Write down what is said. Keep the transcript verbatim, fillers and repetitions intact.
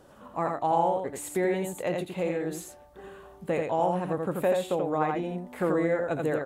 are all experienced educators. They all have a professional writing career of their